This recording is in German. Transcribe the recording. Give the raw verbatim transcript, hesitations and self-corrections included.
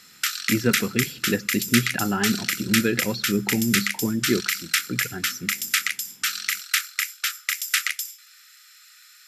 Dieser Bericht lässt sich nicht allein auf die Umweltauswirkungen des Kohlendioxids begrenzen.